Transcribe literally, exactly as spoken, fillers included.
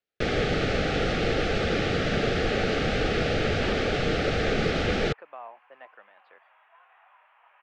Cabal, the Necromancer.